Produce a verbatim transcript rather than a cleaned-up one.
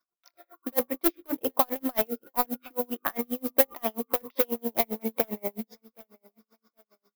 The British would economize on fuel and use the time for training and maintenance.